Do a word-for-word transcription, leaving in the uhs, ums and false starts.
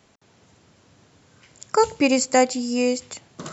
как перестать есть